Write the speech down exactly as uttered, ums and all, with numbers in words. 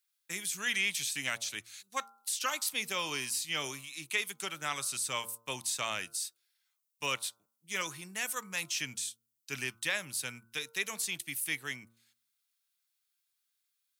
He was really interesting, actually. What strikes me, though, is, you know, he, he gave a good analysis of both sides. But, you know, he never mentioned the Lib Dems, and they, they don't seem to be figuring